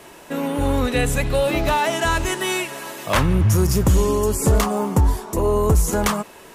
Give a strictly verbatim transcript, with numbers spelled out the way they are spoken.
जैसे कोई गाए रागनी हम तुझको सनम ओ सनम।